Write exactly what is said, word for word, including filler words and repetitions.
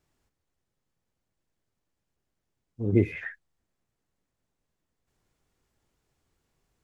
Ui,